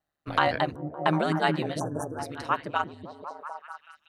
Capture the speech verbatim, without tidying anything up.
My I I'm I'm really glad you mentioned this because we talked about